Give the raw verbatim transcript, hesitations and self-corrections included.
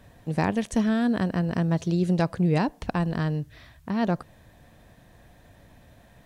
verder te gaan en, en, en met het leven dat ik nu heb. En, en ah, dat ik